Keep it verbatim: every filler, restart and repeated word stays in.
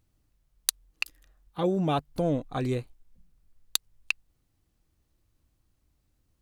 Au maton alie.